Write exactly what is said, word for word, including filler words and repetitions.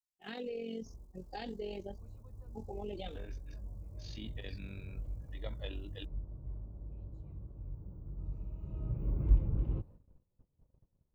Alcaldes, alcaldes, o como le llaman. Es- es- sí, en, digamos, el, el